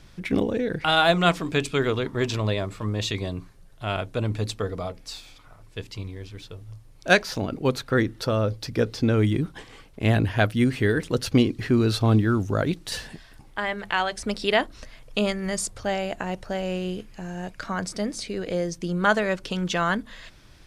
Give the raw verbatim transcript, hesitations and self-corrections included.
originally? Or? Uh, I'm not from Pittsburgh originally. I'm from Michigan. Uh, I've been in Pittsburgh about fifteen years or so. Excellent. Well, it's great uh, to get to know you and have you here. Let's meet who is on your right. I'm Alex Makita. In this play, I play uh, Constance, who is the mother of King John.